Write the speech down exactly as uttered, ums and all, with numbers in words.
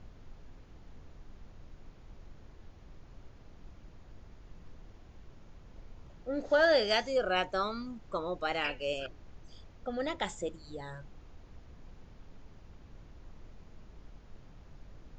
Un juego de gato y ratón como para que... Como una cacería.